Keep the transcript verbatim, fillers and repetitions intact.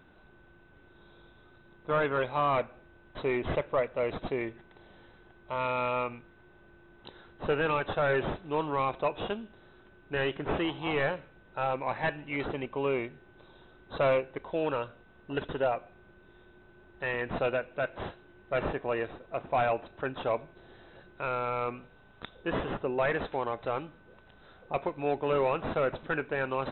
very, very hard to separate those two. Um, so then I chose non-raft option. Now you can see here um, I hadn't used any glue, so the corner lifted up, and so that that's basically a, a failed print job. Um, this is the latest one I've done. I put more glue on, so it's printed down nice